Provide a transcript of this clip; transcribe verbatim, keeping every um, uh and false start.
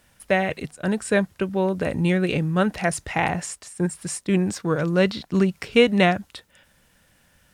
that it's unacceptable that nearly a month has passed since the students were allegedly kidnapped